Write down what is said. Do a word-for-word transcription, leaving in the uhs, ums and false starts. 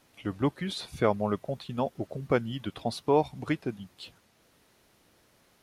Le blocus fermant le continent aux compagnies de transport britanniques.